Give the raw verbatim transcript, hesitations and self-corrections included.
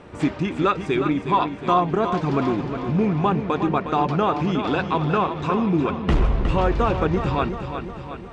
สิทธิและเสรีภาพตามรัฐธรรมนูญมุ่งมั่นปฏิบัติตามหน้าที่และอำนาจทั้งมวลภายใต้ปณิธาน